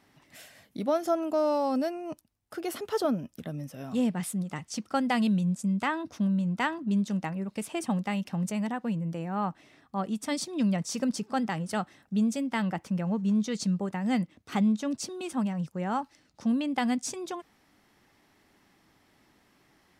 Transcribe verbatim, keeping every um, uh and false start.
이번 선거는 크게 삼파전이라면서요. 예, 맞습니다. 집권당인 민진당, 국민당, 민중당 이렇게 세 정당이 경쟁을 하고 있는데요. 어, 이천십육 년 지금 집권당이죠. 민진당 같은 경우 민주진보당은 반중 친미 성향이고요. 국민당은 친중